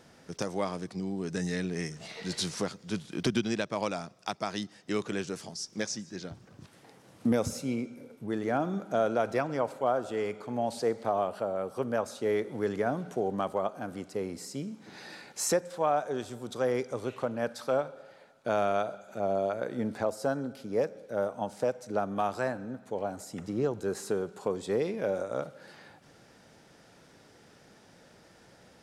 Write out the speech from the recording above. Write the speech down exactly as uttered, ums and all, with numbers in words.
t'avoir avec nous, Daniel, et de te, faire, de, de te donner la parole à, à Paris et au Collège de France. Merci déjà. Merci, William. Euh, la dernière fois, j'ai commencé par euh, remercier William pour m'avoir invité ici. Cette fois, je voudrais reconnaître euh, euh, une personne qui est euh, en fait la marraine, pour ainsi dire, de ce projet. Euh,